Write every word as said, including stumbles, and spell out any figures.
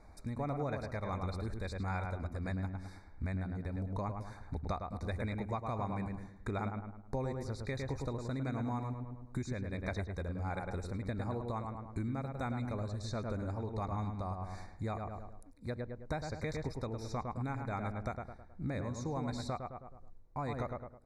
Sitten niin aina vuodeksi kerrallaan tällaiset yhteiset määritelmät ja mennä, mennä niiden mukaan, mutta, mutta ehkä niin kuin vakavammin, kyllähän poliittisessa keskustelussa nimenomaan on kyse niiden käsitteiden määrittelystä, miten ne halutaan ymmärtää, minkälaisia sisältöjä ne halutaan antaa. Ja, ja, ja tässä keskustelussa nähdään, että meillä on Suomessa aika